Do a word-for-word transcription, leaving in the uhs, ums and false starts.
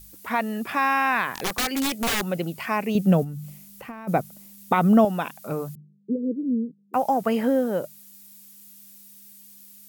พันผ้าแล้วก็รีดนมมันจะมีท่ารีดนมท่าแบบปั๊มนมอ่ะเออยังไงพวกนี้เอาออกไปเถอะ